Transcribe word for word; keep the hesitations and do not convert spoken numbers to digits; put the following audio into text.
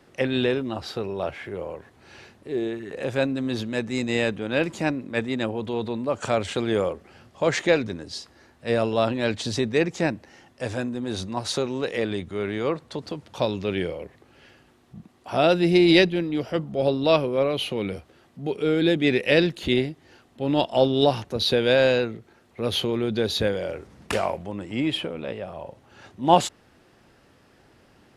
elleri nasırlaşıyor. Ee, Efendimiz Medine'ye dönerken Medine hududunda karşılıyor. Hoş geldiniz ey Allah'ın elçisi derken Efendimiz nasırlı eli görüyor, tutup kaldırıyor. Hâzihi yedün yuhibbuhallahu ve Resulü. Bu öyle bir el ki bunu Allah da sever, Resulü de sever. Ya bunu iyi söyle ya. Nasıl?